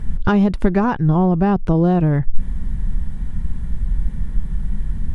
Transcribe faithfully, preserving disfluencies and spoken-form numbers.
I had forgotten all about the letter.